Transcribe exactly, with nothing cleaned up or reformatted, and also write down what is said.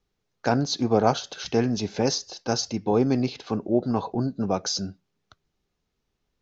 Ganz überrascht stellen sie fest, dass die Bäume nicht von oben nach unten wachsen.